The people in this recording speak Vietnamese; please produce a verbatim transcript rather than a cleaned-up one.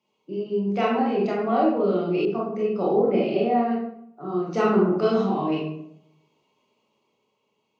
Ừm, Trâm á thì Trâm mới vừa nghỉ công ty cũ để ờ, cho mình một cơ hội.